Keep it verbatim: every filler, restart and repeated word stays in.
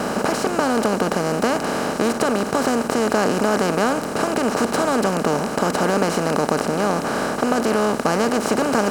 팔십만 원 정도 되는데 일 점 이 퍼센트가 인하되면 평균 구천 원 정도 더 저렴해지는 거거든요. 한마디로 만약에 지금 당